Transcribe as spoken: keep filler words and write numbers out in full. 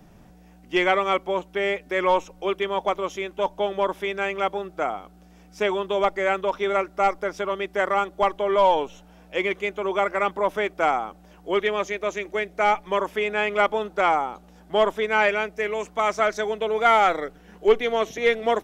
Llegaron al poste de los últimos cuatrocientos con Morfina en la punta. Segundo va quedando Gibraltar, tercero Mitterrand, cuarto Los. En el quinto lugar Gran Profeta. Último ciento cincuenta, Morfina en la punta. Morfina adelante, Los pasa al segundo lugar. Último cien, Morfina.